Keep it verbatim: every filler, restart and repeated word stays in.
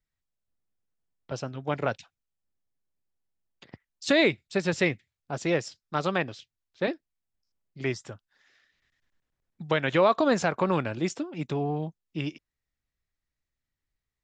pasando un buen rato. Sí, sí, sí, sí, así es, más o menos. ¿Sí? Listo. Bueno, yo voy a comenzar con una, ¿listo? Y tú, y